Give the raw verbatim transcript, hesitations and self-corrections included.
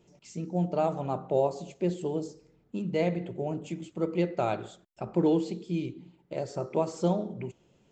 que se encontravam na posse de pessoas em débito com antigos proprietários. Apurou-se que essa atuação do